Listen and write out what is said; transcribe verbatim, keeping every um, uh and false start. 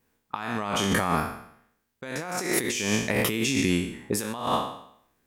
I'm Rajan Khan. Fantastic Fiction at K G B is a mob.